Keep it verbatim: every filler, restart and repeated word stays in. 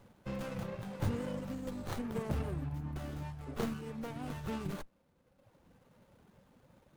Didn't you know we might be